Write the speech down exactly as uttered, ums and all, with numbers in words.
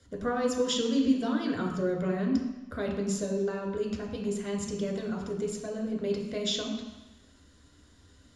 "The prize will surely be thine, Arthur O'Bland," cried Monceux loudly, clapping his hands together after this fellow had made a fair shot.